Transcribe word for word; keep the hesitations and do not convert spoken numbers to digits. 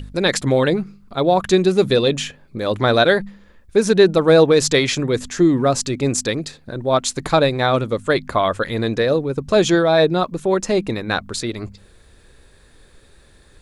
The next morning, I walked into the village, mailed my letter, visited the railway station with true rustic instinct, and watched the cutting out of a freight car for Annandale with a pleasure I had not before taken in that proceeding.